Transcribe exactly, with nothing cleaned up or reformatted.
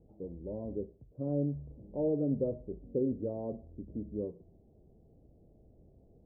the longest time. All of them does the same job to keep your